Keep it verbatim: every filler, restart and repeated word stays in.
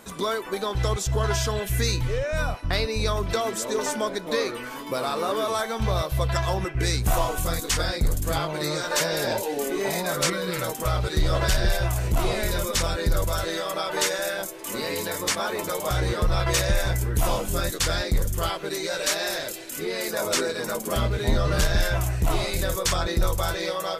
Blunt, we gon' throw the squirter, show him feet. Yeah. Ain't he on dope, still smoking dick. But I love her like a motherfucker on the beat. Four finger banger, property on the ass. You ain't never really no property on the ass. You ain't never body nobody on our behalf. You ain't never body nobody on our behalf. Four finger banger, property of the ass. You ain't never really no property on the ass. You ain't never body nobody on our